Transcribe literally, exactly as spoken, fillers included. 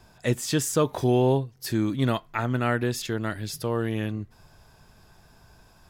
it's just so cool to, you know, I'm an artist, you're an art historian.